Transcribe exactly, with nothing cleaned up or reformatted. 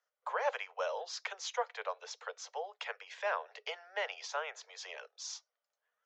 Gravity wells constructed on this principle can be found in many science museums.